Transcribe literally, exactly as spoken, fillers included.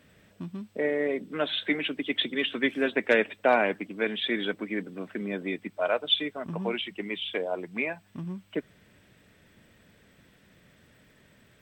Mm-hmm. Ε, να σας θυμίσω ότι είχε ξεκινήσει το δύο χιλιάδες δεκαεπτά επί κυβέρνηση ΣΥΡΙΖΑ που είχε επιβεβαιωθεί μια διετή παράταση. Είχαμε mm-hmm. προχωρήσει και εμείς σε άλλη μία. Mm-hmm. Και